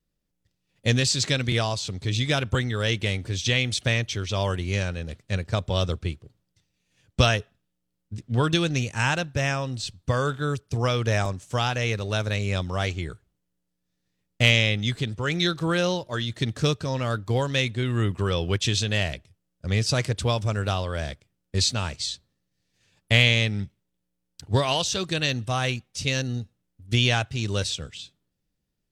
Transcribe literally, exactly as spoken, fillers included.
And this is going to be awesome because you got to bring your A game because James Fancher's already in and a, and a couple other people. But we're doing the Out of Bounds Burger Throwdown Friday at eleven a.m. right here. And you can bring your grill or you can cook on our Gourmet Guru grill, which is an egg. I mean, it's like a twelve hundred dollars egg. It's nice. And we're also going to invite ten V I P listeners.